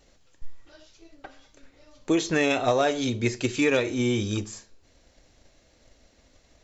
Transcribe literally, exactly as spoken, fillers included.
пышные оладьи без кефира и яиц